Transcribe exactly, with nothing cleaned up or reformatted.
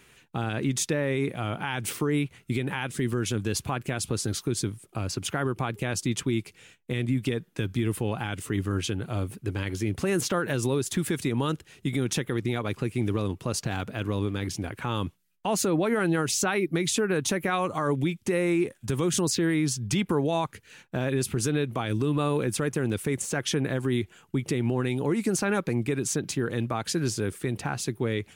uh, each day, uh, ad-free. You get an ad-free version of this podcast plus an exclusive uh, subscriber podcast each week, and you get the beautiful ad-free version of the magazine. Plans start as low as two hundred fifty dollars a month. You can go check everything out by clicking the Relevant Plus tab at relevant magazine dot com. Also, while you're on our site, make sure to check out our weekday devotional series, Deeper Walk. Uh, it is presented by Lumo. It's right there in the faith section every weekday morning, or you can sign up and get it sent to your inbox. It is a fantastic way